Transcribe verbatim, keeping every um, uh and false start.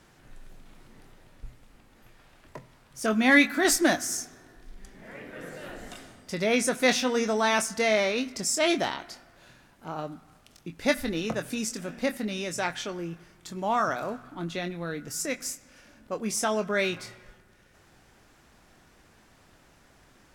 So Merry Christmas. Merry Christmas. Today's officially the last day to say that. Um, Epiphany, the Feast of Epiphany, is actually tomorrow on January the sixth, but we celebrate